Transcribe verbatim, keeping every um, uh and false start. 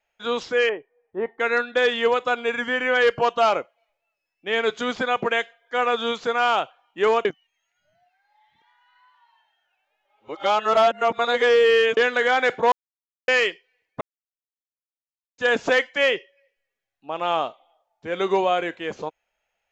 చూస్తే ఇక్కడుండే యువత నిర్వీర్యం అయిపోతారు. నేను చూసినప్పుడు ఎక్కడ చూసినా యువత మనగానే ప్రోత్సహించే శక్తి మన తెలుగు వారికి